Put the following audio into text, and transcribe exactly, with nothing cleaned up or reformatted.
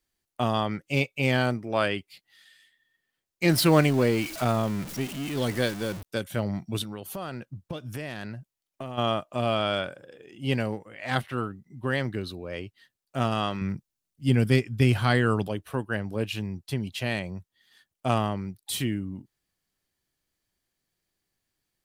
Um, and, and like, and so anyway, um, like that, that, that film wasn't real fun, but then, uh, uh, you know, after Graham goes away, um, you know, they, they hire like program legend Timmy Chang, um, to,